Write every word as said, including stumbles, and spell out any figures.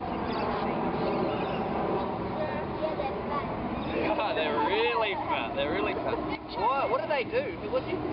God, they're really fat. They're really fat. What? What do they do? What's it?